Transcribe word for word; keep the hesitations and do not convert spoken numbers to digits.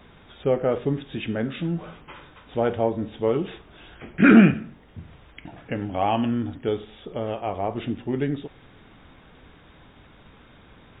circa fünfzig Menschen zweitausendzwölf im Rahmen des äh, arabischen Frühlings.